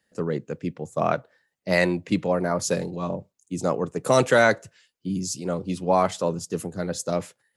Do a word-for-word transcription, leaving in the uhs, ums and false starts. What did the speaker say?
the rate that people thought. And people are now saying, well, he's not worth the contract. He's, you know, he's washed, all this different kind of stuff.